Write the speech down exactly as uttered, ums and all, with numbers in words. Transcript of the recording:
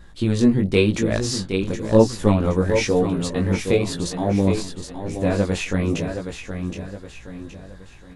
He was in her day dress, with a cloak thrown over her shoulders, and her face was almost as that of a stranger.